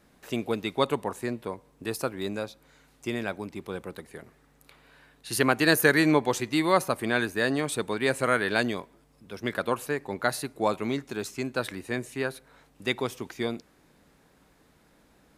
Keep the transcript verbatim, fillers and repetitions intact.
cincuenta y cuatro por ciento de estas viviendas tienen algún tipo de protección. Si se mantiene este ritmo positivo hasta finales de año, se podría cerrar el año dos mil catorce con casi cuatro mil trescientas licencias de construcción